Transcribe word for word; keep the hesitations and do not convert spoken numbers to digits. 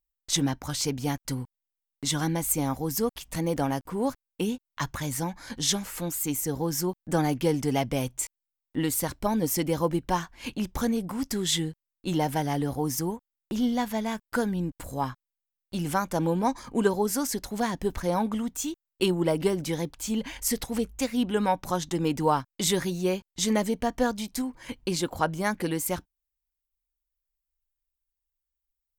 Je m'approchais bientôt. Je ramassais un roseau qui traînait dans la cour et, à présent, j'enfonçais ce roseau dans la gueule de la bête. Le serpent ne se dérobait pas, il prenait goût au jeu. Il avala le roseau, il l'avala comme une proie. Il vint un moment où le roseau se trouva à peu près englouti et où la gueule du reptile se trouvait terriblement proche de mes doigts. Je riais, je n'avais pas peur du tout, et je crois bien que le serpent